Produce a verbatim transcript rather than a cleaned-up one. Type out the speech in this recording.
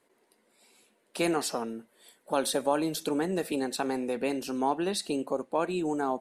Que no són: qualsevol instrument de finançament de béns mobles que incorpori una operació